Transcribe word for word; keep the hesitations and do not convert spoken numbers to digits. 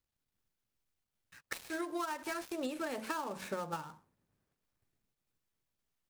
吃过啊，江西米粉也太好吃了吧！